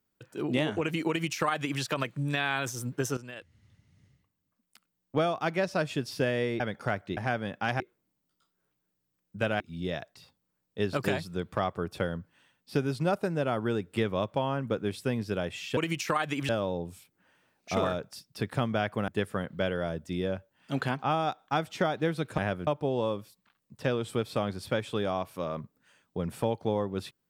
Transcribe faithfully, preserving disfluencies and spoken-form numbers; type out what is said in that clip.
Yeah. What have you What have you tried that you've just gone like, nah, this isn't this isn't it? Well, I guess I should say I haven't cracked it. I haven't. I haven't that I yet is okay. is the proper term. So there's nothing that I really give up on, but there's things that I should. What have you tried that you've shelve sure. uh, t- to come back when a different, better idea? Okay. Uh, I've tried. There's a I have a couple of Taylor Swift songs, especially off um, when Folklore was